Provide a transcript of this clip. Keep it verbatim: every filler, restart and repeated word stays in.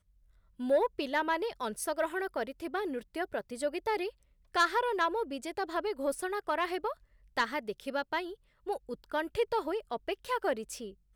ମୋ ପିଲାମାନେ ଅଂଶଗ୍ରହଣ କରିଥିବା ନୃତ୍ୟ ପ୍ରତିଯୋଗିତାରେ କାହାର ନାମ ବିଜେତା ଭାବେ ଘୋଷଣା କରାହେବ, ତାହା ଦେଖିବା ପାଇଁ ମୁଁ ଉତ୍କଣ୍ଠିତ ହୋଇ ଅପେକ୍ଷା କରିଛି।